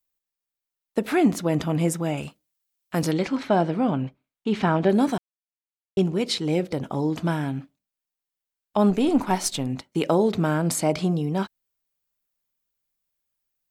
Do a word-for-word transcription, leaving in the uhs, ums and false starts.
The prince went on his way, and a little further on he found another, in which lived an old man. On being questioned, the old man said he knew nothing.